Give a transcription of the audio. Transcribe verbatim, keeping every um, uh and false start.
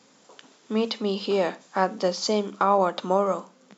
Meet me here at the same hour tomorrow.